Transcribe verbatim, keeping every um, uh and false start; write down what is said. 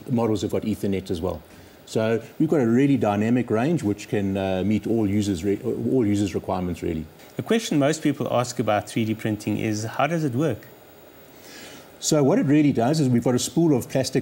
The models have got Ethernet as well. So we've got a really dynamic range which can uh, meet all users, re all users' requirements, really. The question most people ask about three D printing is, how does it work? So what it really does is we've got a spool of plastic